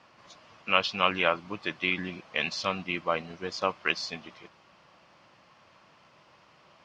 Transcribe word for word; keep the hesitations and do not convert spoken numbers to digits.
Nationally as both a daily and Sunday by Universal Press Syndicate.